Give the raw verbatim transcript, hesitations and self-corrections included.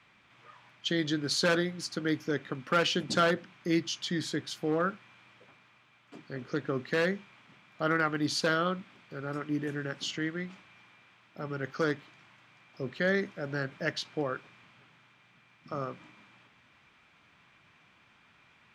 Changing the settings to make the compression type H two sixty-four and click OK. I don't have any sound and I don't need internet streaming. I'm going to click OK and then export. Um,